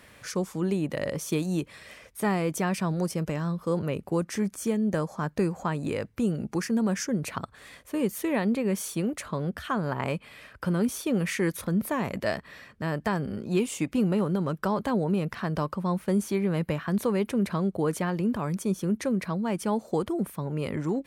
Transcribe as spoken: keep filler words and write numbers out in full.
说服力的协议，再加上目前北韩和美国之间的话对话也并不是那么顺畅，所以虽然这个行程看来可能性是存在的，那但也许并没有那么高。但我们也看到各方分析认为，北韩作为正常国家领导人进行正常外交活动方面，如